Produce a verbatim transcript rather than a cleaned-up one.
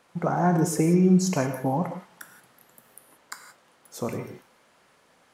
to add the same style for sorry